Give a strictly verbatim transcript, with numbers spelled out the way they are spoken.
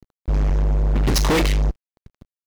It's quick.